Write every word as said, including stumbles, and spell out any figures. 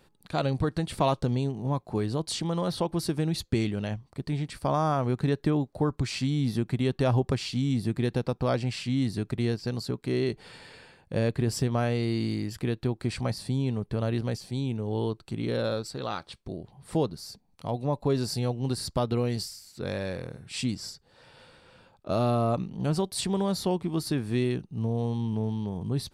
Cara, é importante falar também uma coisa. Autoestima não é só o que você vê no espelho, né? Porque tem gente que fala, ah, eu queria ter o corpo X, eu queria ter a roupa X, eu queria ter a tatuagem X, eu queria ser não sei o quê, é, eu queria ser mais... queria ter o queixo mais fino, ter o nariz mais fino, ou queria, sei lá, tipo, foda-se. Alguma coisa assim, algum desses padrões é, X. Uh, mas a autoestima não é só o que você vê no, no, no, no espelho.